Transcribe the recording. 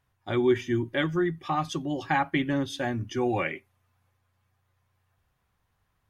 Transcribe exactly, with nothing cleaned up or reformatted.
I wish you every possible happiness and joy.